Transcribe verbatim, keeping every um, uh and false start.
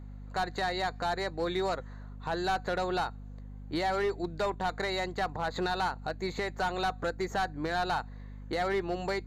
सरकारच्या या कार्यबोलीवर हल्ला चढवला। यावेळी उद्धव ठाकरे यांच्या भाषणाला अतिशय चांगला प्रतिसाद मिळाला। यावेळी मुंबईत